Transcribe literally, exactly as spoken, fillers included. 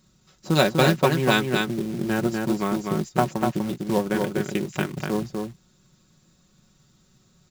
So like, but then for me, I'm in another school, ma, so it's tough for me to meet two of them at the same time. So,